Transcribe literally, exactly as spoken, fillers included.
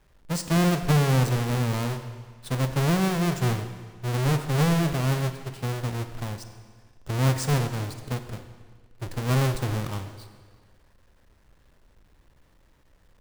This game of Penny is a little more, so that the longer you drew, and the more familiar the objects became that were passed, the more excited I was to get them, and to run into her arms.